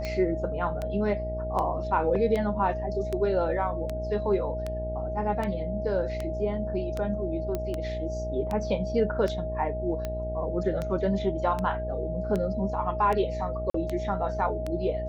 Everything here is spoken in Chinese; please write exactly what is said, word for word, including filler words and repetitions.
是怎么样的？因为呃，法国这边的话，它就是为了让我们最后有呃大概半年的时间可以专注于做自己的实习，它前期的课程排布，呃，我只能说真的是比较满的。我们可能从早上八点上课，一直上到下午五点，